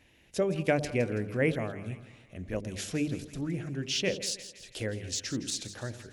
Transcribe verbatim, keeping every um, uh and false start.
So he got together a great army and built a fleet of three hundred ships to carry his troops to Carthage.